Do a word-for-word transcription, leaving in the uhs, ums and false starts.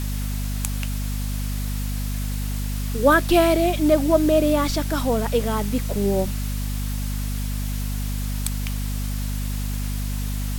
Wakere neguo mĩĩrĩ ya Shakahola ĩgathikwo.